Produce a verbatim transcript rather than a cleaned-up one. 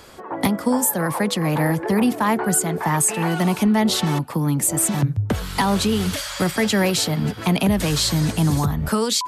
and cools the refrigerator thirty-five percent faster than a conventional cooling system. L G, refrigeration and innovation in one. Cool